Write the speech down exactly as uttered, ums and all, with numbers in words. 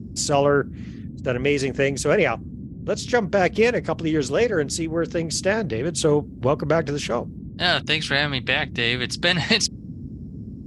seller. It's done amazing things. So anyhow, let's jump back in a couple of years later and see where things stand, David. So welcome back to the show. Yeah, thanks for having me back, Dave. It's been it's